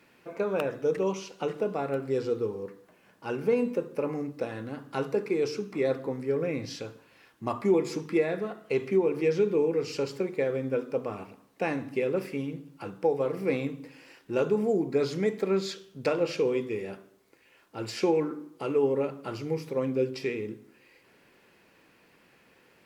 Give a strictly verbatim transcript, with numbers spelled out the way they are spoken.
Caver dos alta bar al viasador. Al vento tramontana alta che assupier con violenza, ma più il supieva e più il viasador s'astricheva in dal tabar, tant che alla fin, al pover vent, l'ha dovuta smettere dalla sua idea. Al sol, allora, als mostrò in dal cielo.